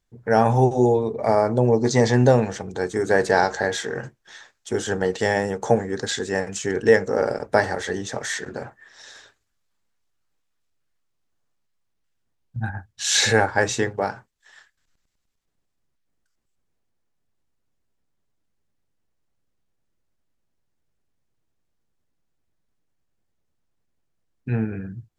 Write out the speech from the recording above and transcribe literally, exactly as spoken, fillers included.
然后啊、呃弄了个健身凳什么的，就在家开始，就是每天有空余的时间去练个半小时一小时的。是还行吧。嗯。